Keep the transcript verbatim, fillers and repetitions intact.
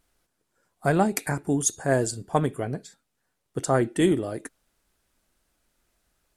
I like apples, pears and pomegranate, but I do like